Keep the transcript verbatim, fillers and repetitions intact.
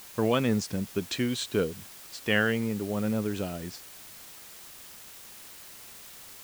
For one instant, the two stood, staring into one another's eyes.